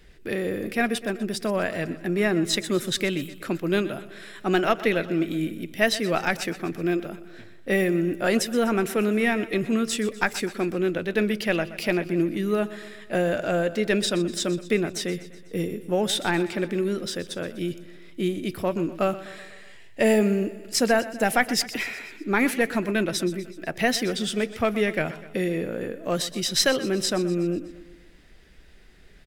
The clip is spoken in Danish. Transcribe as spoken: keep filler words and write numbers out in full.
Øh, cannabisplanten består af, af mere end seks hundrede forskellige komponenter, og man opdeler dem i, i passive og aktive komponenter. Øhm, og indtil videre har man fundet mere end et hundrede og tyve aktive komponenter. Det er dem, vi kalder cannabinoider, øh, og det er dem, som, som binder til øh, vores egen cannabinoidreceptor i, i, i kroppen. Og, øhm, så der, der er faktisk mange flere komponenter, som vi er passive, altså som ikke påvirker øh, os i sig selv, men som